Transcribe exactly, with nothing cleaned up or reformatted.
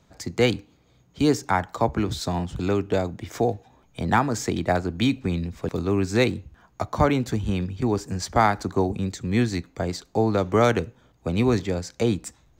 today. Here's add a couple of songs with Lil Durk before, and I'ma say that's a big win for, for Lil Zay. According to him, he was inspired to go into music by his older brother when he was just eight.